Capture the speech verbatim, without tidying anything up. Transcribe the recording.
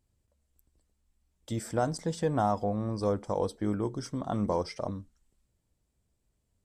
Die pflanzliche Nahrung sollte aus biologischem Anbau stammen.